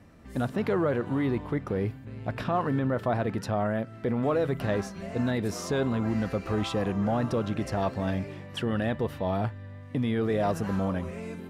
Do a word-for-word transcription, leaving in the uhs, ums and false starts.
And I think I wrote it really quickly. I can't remember if I had a guitar amp, but in whatever case, the neighbours certainly wouldn't have appreciated my dodgy guitar playing through an amplifier in the early hours of the morning.